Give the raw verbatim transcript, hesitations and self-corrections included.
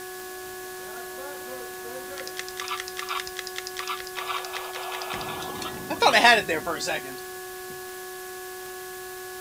I thought I had it there for a second.